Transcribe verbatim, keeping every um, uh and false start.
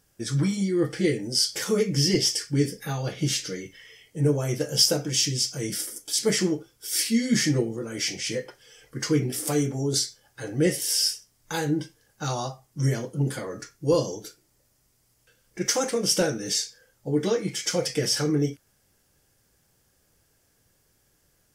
is we Europeans coexist with our history in a way that establishes a special fusional relationship between fables and myths and our real and current world. To try to understand this, I would like you to try to guess how many